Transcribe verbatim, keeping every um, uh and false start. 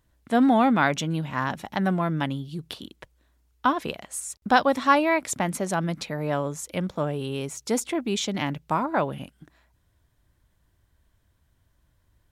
the more margin you have and the more money you keep. Obvious. But with higher expenses on materials, employees, distribution, and borrowing,